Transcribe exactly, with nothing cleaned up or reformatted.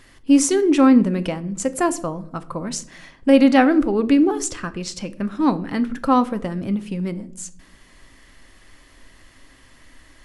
He soon joined them again, successful, of course. Lady Dalrymple would be most happy to take them home, and would call for them in a few minutes.